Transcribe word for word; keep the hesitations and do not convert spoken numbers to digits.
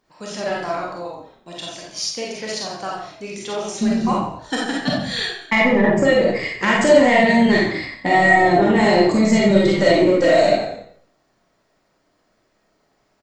хуулиараа дараагүй мож болоод штэ. Тэгэхээр чи одоо нэгдэж уулзсан байх уу? Харин азар азар харин манай консерт мужид ингээд